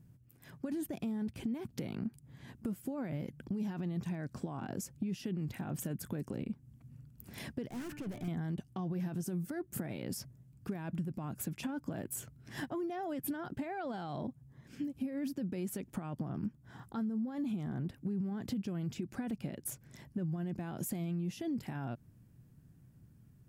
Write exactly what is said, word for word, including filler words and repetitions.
What is the and connecting? Before it, we have an entire clause. You shouldn't have, said Squiggly. But after the and, all we have is a verb phrase. Grabbed the box of chocolates. Oh no, it's not parallel. Here's the basic problem. On the one hand, we want to join two predicates, the one about saying you shouldn't have,